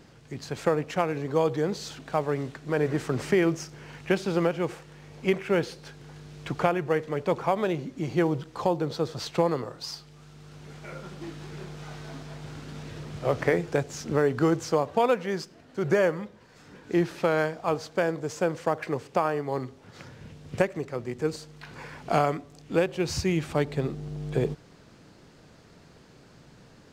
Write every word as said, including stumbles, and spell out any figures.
It's a fairly challenging audience covering many different fields. Just as a matter of interest to calibrate my talk, how many here would call themselves astronomers? Okay, that's very good. So apologies to them if uh, I'll spend the same fraction of time on technical details. Um, let's just see if I can... Uh,